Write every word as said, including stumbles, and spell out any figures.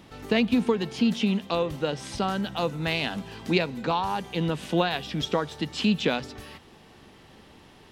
Thank you for the teaching of the Son of Man. We have God in the flesh who starts to teach us